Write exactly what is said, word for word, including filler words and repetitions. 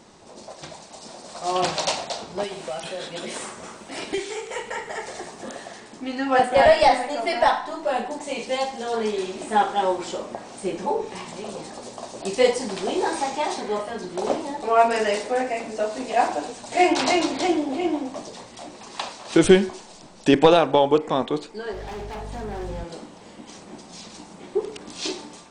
Oh, no ебаться, regardez. Parce que là, il y a sniffé partout, puis un coup que c'est fait, là, les... il s'en prend au chat. C'est trop pareil. Il fait-tu du bruit dans sa cage? Ça doit faire du bruit, hein? Ouais, mais des fois, quand il sort plus grave, c'est ring, ring, ring, ring. Fufu, t'es pas dans le bon bout de pantoute. Là, elle est partie en arrière, là.